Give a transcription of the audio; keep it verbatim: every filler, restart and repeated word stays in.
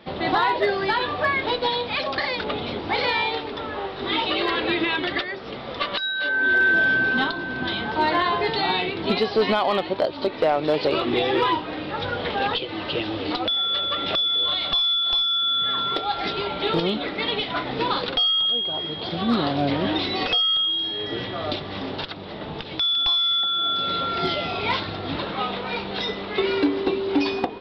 Say bye, Julie. Hey, Dave. Hey, Dave. You want new hamburgers? No. Bye, have a good day. He just does not want to put that stick down, does he? Hmm? Probably got leukemia, honey.